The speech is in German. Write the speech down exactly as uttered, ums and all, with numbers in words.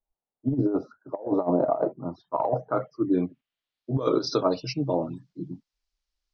Dieses grausame Ereignis war Auftakt zu den Oberösterreichischen Bauernkriegen.